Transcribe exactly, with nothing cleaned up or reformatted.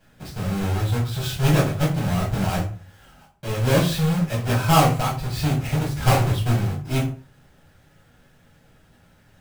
Så, så smitter det rigtig meget på mig. Og jeg vil også sige, at jeg har faktisk set Hendes Tavlesmøde ind